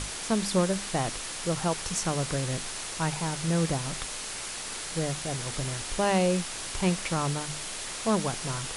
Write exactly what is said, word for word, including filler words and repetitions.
Some sort of fete will help to celebrate it, I have no doubt, with an open-air play, tank drama, or whatnot.